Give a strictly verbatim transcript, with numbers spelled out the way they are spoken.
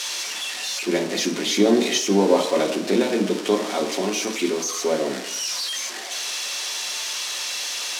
Durante su prisión estuvo bajo la tutela del doctor Alfonso Quiroz Fuarón.